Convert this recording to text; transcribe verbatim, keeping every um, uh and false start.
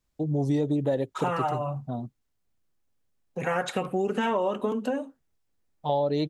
वो मूवी अभी डायरेक्ट करते थे। हाँ, हाँ। राज कपूर था और कौन था? और एक